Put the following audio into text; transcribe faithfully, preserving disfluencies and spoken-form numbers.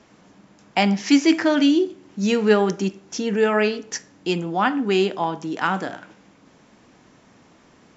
and physically you will deteriorate in one way or the other